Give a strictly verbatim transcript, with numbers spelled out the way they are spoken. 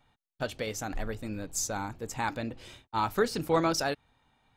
touch base on everything that's uh, that's happened. Uh, first and foremost, I